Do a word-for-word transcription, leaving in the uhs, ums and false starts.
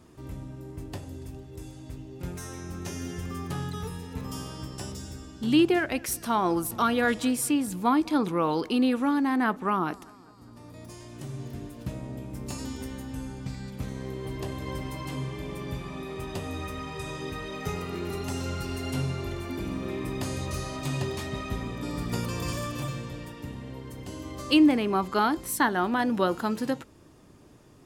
Leader extols I R G C's vital role in Iran and abroad. In the name of God, salam and welcome to the